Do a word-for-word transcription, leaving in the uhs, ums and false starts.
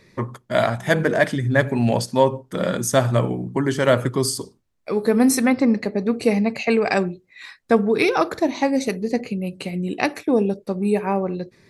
هتحب الأكل هناك، والمواصلات آه، سهلة، وكل شارع فيه قصة. وكمان سمعت ان كابادوكيا هناك حلوة قوي. طب وايه اكتر حاجة شدتك هناك؟ يعني الاكل ولا الطبيعة ولا